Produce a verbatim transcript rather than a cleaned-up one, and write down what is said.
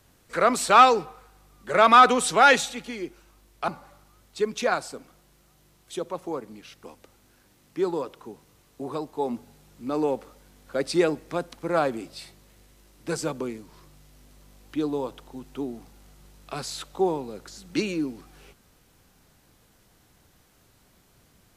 кромсал громаду свастики, а тем часом все по форме, чтоб пилотку уголком на лоб хотел подправить, да забыл. Пилотку ту осколок сбил.